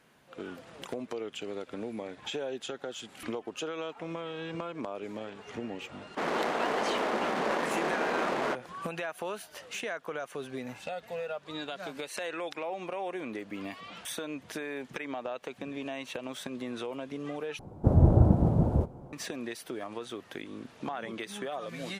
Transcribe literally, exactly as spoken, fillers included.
Că cumpără ceva, dacă nu mai... Și aici, ca și locul celălalt, nu mai, e mai mare, mai frumos. Mai. Unde a fost? Și acolo a fost bine. Și acolo era bine, dacă da. găseai loc la umbră, oriunde e bine. Sunt prima dată când vin aici, nu sunt din zonă, din Mureș. Sunt destui, am văzut, e mare înghesuială, mult.